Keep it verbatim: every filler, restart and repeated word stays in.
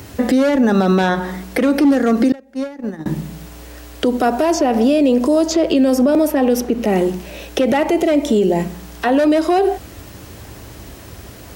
Pierna, mamá. Creo que me rompí la pierna. Tu papá ya viene en coche y nos vamos al hospital. Quédate tranquila. A lo mejor